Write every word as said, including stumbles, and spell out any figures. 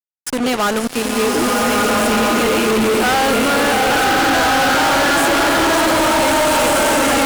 सुनने वालों के लिए